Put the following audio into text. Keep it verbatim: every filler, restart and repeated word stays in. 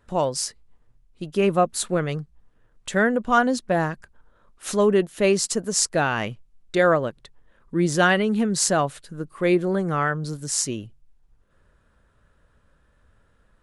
pulse. He gave up swimming, turned upon his back, floated face to the sky, derelict, resigning himself to the cradling arms of the sea.